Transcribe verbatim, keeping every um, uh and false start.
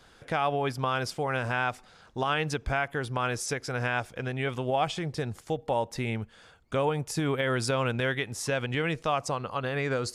Cowboys minus four and a half. Lions at Packers minus six and a half. And then you have the Washington football team going to Arizona, and they're getting seven. Do you have any thoughts on, on any of those